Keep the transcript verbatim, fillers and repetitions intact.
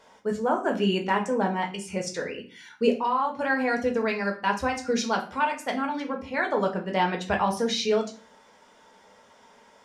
With LolaVie, that dilemma is history. We all put our hair through the ringer. That's why it's crucial to have products that not only repair the look of the damage, but also shield